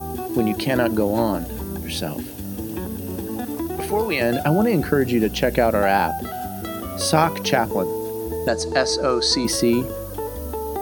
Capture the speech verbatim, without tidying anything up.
when you cannot go on yourself. Before we end, I want to encourage you to check out our app, Sock Chaplain. That's S O C C